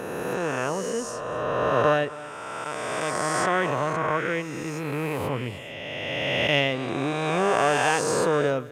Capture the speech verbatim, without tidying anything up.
analysis, but like Sergeant Parker is doing it for me. And you are that sort of